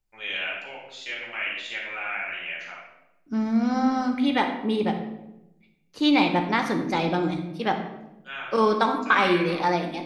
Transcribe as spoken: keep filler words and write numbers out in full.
เหนือพวกเชียงใหม่เชียงรายอะไรอย่างเงี้ยครับอืมพี่แบบมีแบบที่ไหนแบบน่าสนใจบ้างไหมที่แบบน่าเออสนใจต้องไปเลยเหรออะไรอย่างเงี้ย